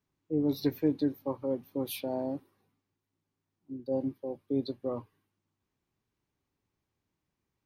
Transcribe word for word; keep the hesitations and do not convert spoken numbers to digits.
He was defeated for Hertfordshire and then for Peterborough.